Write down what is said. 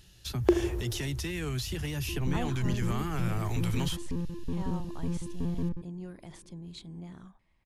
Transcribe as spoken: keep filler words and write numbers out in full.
et qui a été aussi réaffirmé en deux mille vingt euh, en devenant...